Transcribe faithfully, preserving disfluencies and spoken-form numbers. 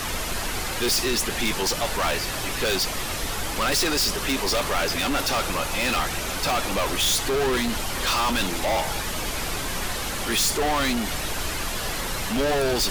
this is the people's uprising. Because when I say this is the people's uprising, I'm not talking about anarchy. I'm talking about restoring common law, restoring morals